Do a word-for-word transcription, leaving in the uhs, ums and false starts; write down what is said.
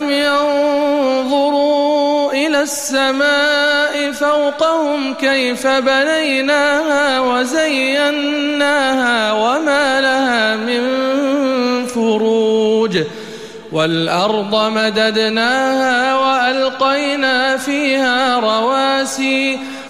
ينظروا إلى السماء فوقهم كيف بنيناها وزيناها وما لها من فروج والأرض مددناها وألقينا فيها رواسي